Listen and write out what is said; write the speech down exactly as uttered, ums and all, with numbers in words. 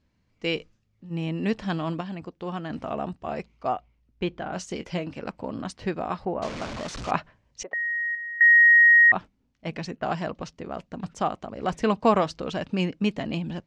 niin nythän on vähän niin kuin tuhannen taalan paikka pitää siitä henkilökunnasta hyvää huolta, koska sitä eikä sitä ole helposti välttämättä saatavilla. Et silloin korostuu se, että mi- miten ihmiset